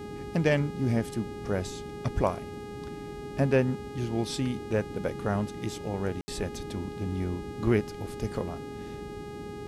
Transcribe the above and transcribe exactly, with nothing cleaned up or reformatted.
and then you have to press apply. And then you will see that the background is already set to the new grid of Tekolan.